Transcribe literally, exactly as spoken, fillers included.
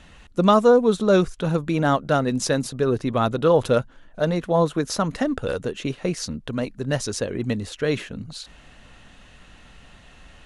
The mother was loath to have been outdone in sensibility by the daughter, and it was with some temper that she hastened to make the necessary ministrations.